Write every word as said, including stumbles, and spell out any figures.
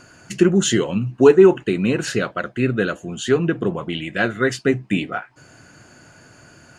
La distribución puede obtenerse a partir de la función de probabilidad respectiva.